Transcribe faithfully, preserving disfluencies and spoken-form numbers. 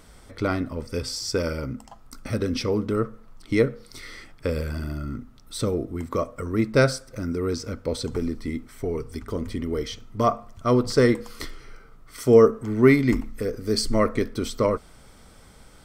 neckline of this um, head and shoulder here. Uh, so we've got a retest, and there is a possibility for the continuation. But I would say for really uh, this market to start